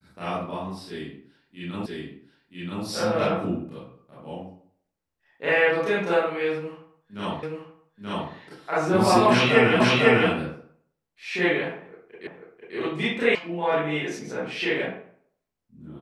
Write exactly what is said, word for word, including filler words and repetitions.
Tá, balancei. E não sei, e não sinta Aham. culpa, tá bom? É, tô tentando mesmo. Não, não. Às vezes eu Não se falo: "Não, adianta, chega, não adianta chega, nada. chega". Eu eu vi três, uma hora e meia, assim, sabe, chega. Não.